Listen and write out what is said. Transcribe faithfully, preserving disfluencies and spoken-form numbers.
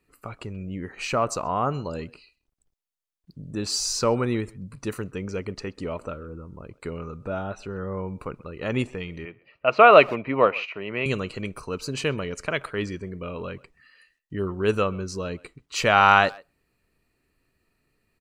fucking your shot's on, like there's so many different things that can take you off that rhythm, like going to the bathroom, putting like anything, dude. That's why I like when people are streaming and like hitting clips and shit, I'm like it's kind of crazy to think about like your rhythm is like chat,